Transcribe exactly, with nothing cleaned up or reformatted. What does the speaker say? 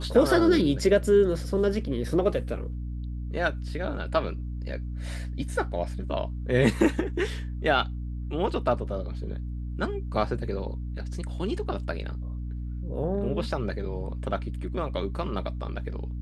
高さんの何いちがつのそんな時期にそんなことやってたの？いや、違うな。多分、いや、いつだか忘れたわ。えー、いや、もうちょっと後だったかもしれない。なんか忘れたけど、いや、普通に高にとかだったっけな。応募したんだけど、ただ結局なんか受かんなかったんだけど、